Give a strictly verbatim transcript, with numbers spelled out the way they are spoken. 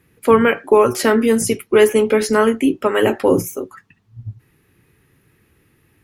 Former World Championship Wrestling personality Pamela Paulshock.